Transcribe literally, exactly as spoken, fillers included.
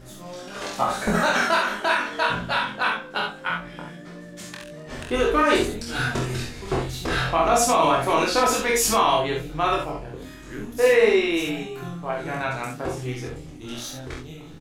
You look great. Right, that smile, mate. Come on, let's show us a big smile, you motherfucker. Hey! Right, you're going out now and face the music.